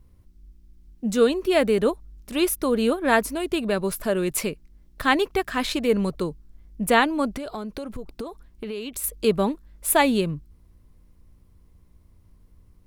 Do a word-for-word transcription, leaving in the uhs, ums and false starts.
জৈন্তিয়াদেরও ত্রিস্তরীয় রাজনৈতিক ব্যবস্থা রয়েছে, খানিকটা খাসিদের মতো, যার মধ্যে অন্তর্ভুক্ত রেইডস এবং সাইয়েম।